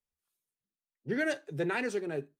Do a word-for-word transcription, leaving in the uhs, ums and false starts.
You're gonna the Niners are gonna